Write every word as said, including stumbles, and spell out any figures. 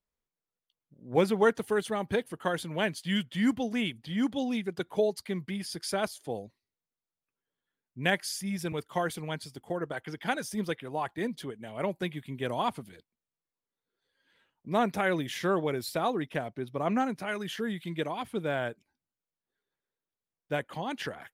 Was it worth the first round pick for Carson Wentz? Do you do you believe? Do you believe that the Colts can be successful next season with Carson Wentz as the quarterback? Because it kind of seems like you're locked into it now. I don't think you can get off of it. I'm not entirely sure what his salary cap is, but I'm not entirely sure you can get off of that, that contract.